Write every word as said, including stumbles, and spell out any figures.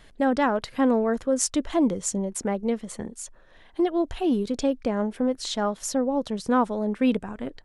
No doubt Kenilworth was stupendous in its magnificence, and it will pay you to take down from its shelf Sir Walter's novel and read about it.